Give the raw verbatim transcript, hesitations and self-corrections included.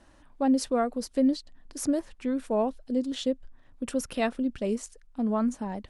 When his work was finished, the smith drew forth a little ship, which was carefully placed on one side.